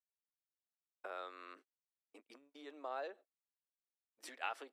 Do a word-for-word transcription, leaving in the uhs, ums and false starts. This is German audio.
ähm, in Indien mal, Südafrika